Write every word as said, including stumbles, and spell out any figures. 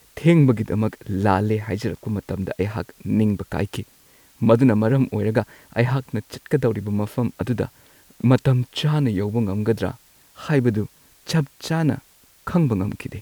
ꯊꯦꯡꯕꯒꯤꯗꯃꯛ ꯂꯥꯜꯂꯦ ꯍꯥꯏꯖꯔꯛꯄ ꯃꯇꯝꯗ ꯑꯩꯍꯥꯛ ꯅꯤꯡꯕ ꯀꯥꯏꯈꯤ, ꯃꯗꯨꯅ ꯃꯔꯝ ꯑꯣꯏꯔꯒ ꯑꯩꯍꯥꯛꯅ ꯆꯠꯀꯗꯧꯔꯤꯕ ꯃꯐꯝ ꯑꯗꯨꯗ ꯃꯇꯝꯆꯥꯅ ꯌꯧꯕ ꯉꯝꯒꯗ꯭ꯔꯥ ꯍꯥꯏꯕꯗꯨ ꯆꯞ ꯆꯥꯅ ꯈꯪꯕ ꯉꯝꯈꯤꯗꯦ ꯫